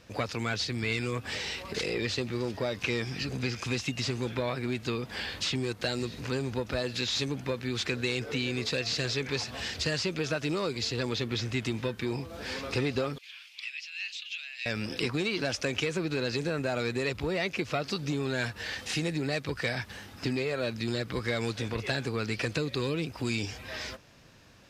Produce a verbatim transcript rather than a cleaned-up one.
Quattro marce in meno, eh, sempre con qualche vestiti sempre un po', capito, scimmiottando, un po' peggio, sempre un po' più scadenti, cioè ci siamo sempre, siamo sempre stati noi che ci siamo sempre sentiti un po' più, capito? E quindi la stanchezza della gente ad andare a vedere, e poi anche il fatto di una fine di un'epoca, di un'era, di un'epoca molto importante, quella dei cantautori, in cui